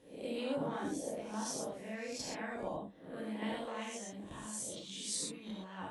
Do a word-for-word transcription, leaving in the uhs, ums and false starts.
They knew at once that they must look very terrible when they met Eliza in the passage and she screamed aloud.